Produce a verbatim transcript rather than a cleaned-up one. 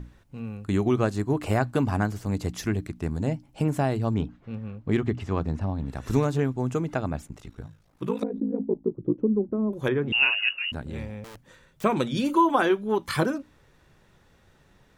음. 그 요걸 가지고 계약금 반환 소송에 제출을 했기 때문에 행사의 혐의 뭐 이렇게 기소가 된 상황입니다. 부동산 실명법은 좀 이따가 말씀드리고요. 부동산 실명법도 그 도촌동 땅하고 관련이 있습니다. 예. 예. 잠깐만 이거 말고 다른